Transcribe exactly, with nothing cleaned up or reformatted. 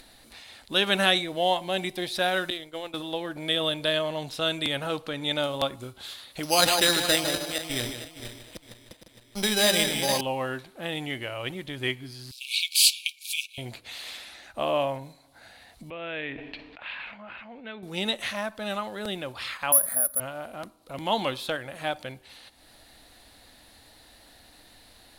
living how you want Monday through Saturday and going to the Lord and kneeling down on Sunday and hoping, you know, like the He washed everything that you did. Don't do that anymore, Lord. And you go and you do the exact same thing. Um, but I don't know when it happened. I don't really know how it happened. I, I, I'm almost certain it happened